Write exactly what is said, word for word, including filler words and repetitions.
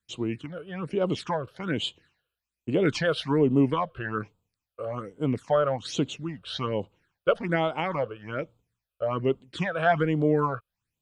this week. And, you know, if you have a strong finish, you got a chance to really move up here uh, in the final six weeks. So definitely not out of it yet, uh, but can't have any more